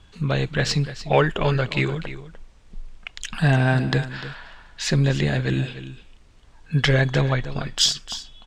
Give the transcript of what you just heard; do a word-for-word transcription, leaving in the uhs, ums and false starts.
by pressing Alt on the keyboard, and similarly I will drag the white points.